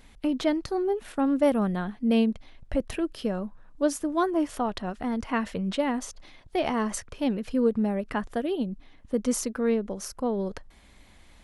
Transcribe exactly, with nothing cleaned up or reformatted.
A gentleman from Verona named Petruchio was the one they thought of, and, half in jest, they asked him if he would marry Catherine, the disagreeable scold.